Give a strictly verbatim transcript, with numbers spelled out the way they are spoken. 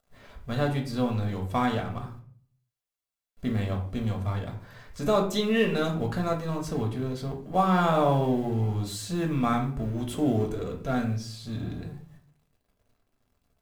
埋下去之后呢，有发芽吗？并没有，并没有发芽。直到今日呢，我看到电动车，我觉得说，哇哦，是蛮不错的，但是